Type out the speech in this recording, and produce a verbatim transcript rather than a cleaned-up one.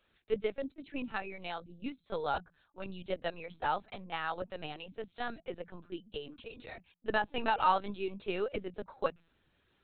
The difference between how your nails used to look when you did them yourself and now with the Mani system is a complete game changer. The best thing about Olive and June too is it's a quick